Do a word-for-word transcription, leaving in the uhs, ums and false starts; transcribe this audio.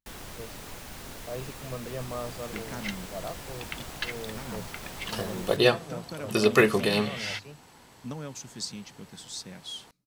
Terus Isaac mandaría más algo barato, tipo... Um, but yeah, this is a pretty cool game. Não é o suficiente para eu ter sucesso.